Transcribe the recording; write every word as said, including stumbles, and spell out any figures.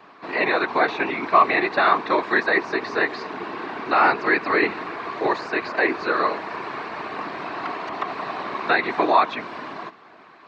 Any other question, you can call me anytime. Toll free is eight six six, nine three three, four six eight zero. Thank you for watching.